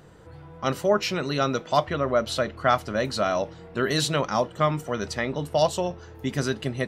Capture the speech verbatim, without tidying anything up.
Unfortunately, on the popular website Craft of Exile, there is no outcome for the Tangled fossil because it can hit